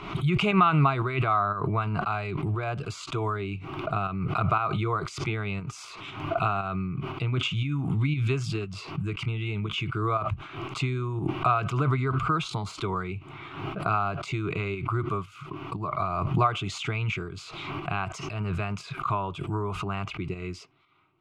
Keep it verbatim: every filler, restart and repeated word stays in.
You came on my radar when I read a story um, about your experience um, in which you revisited the community in which you grew up to uh, deliver your personal story uh, to a group of uh, largely strangers at an event called Rural Philanthropy Days.